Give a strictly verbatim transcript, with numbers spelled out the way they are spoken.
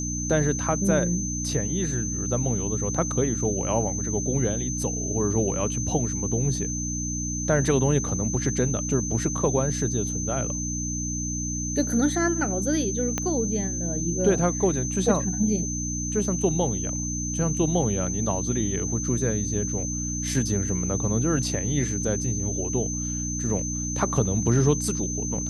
但是他在潜意识，比如在梦游的时候，他可以说我要往这个公园里走，或者说我要去碰什么东西，但是这个东西可能不是真的，就是不是客观世界存在的。对，可能是他脑子里就是构建的一个，对，他构建就像场景，就像做梦一样嘛，就像做梦一样，你脑子里也会出现一些这种事情什么的，可能就是潜意识在进行活动，这种它可能不是说自主活动，